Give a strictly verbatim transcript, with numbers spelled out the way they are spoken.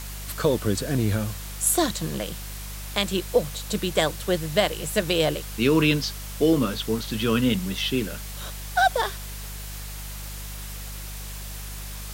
culprit, anyhow. Certainly. And he ought to be dealt with very severely. The audience almost wants to join in with Sheila. Mother!